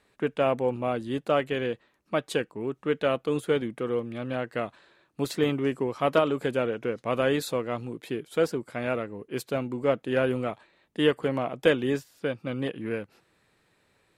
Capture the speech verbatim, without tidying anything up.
Twitter ပေါ်မှာရေးသားခဲ့တဲ့မှတ်ချက်ကို Twitter သုံးစွဲသူတော်တော်များများကမွတ်စလင်တွေကိုဟာသလုပ်ခဲ့ကြတဲ့အတွက်ဘာသာရေးစော်ကားမှုအဖြစ်ဆွဲဆိုခံရတာကိုအစ္စတန်ဘူလ်ကတရားရုံးကတရားခွင်မှာအသက်၄၂နှစ်အရွယ်